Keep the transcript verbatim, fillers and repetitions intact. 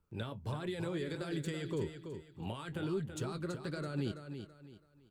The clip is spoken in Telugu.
నా భార్యను ఎగతాళి చేయకు. మాటలు జాగ్రత్తగా రాని.